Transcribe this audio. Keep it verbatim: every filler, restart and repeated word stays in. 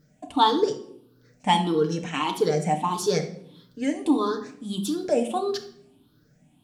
团里，他努力爬起来，才发现云朵已经被风